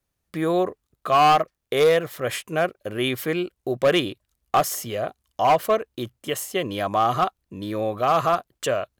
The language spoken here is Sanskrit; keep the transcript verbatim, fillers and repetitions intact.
प्यूर् कार् एर् फ्रेश्नर् रीफिल् उपरि अस्य आफर् इत्यस्य नियमाः नियोगाः च